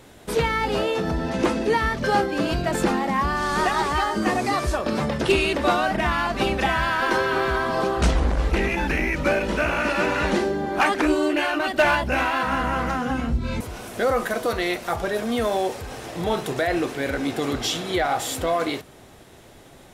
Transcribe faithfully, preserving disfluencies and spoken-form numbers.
La tua vita sarà. Dai, canta ragazzo! Chi vorrà vivrà in libertà. Hakuna Matata. E ora un cartone a parer mio molto bello per mitologia, storie.